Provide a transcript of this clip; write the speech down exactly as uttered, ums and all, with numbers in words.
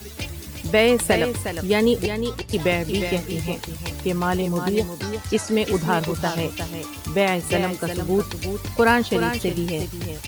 बे-सलम यानी यानी बै भी कहते हैं कि माल मुबीह इसमें उधार होता है। बे-सलम का सबूत कुरान शरीफ से भी है।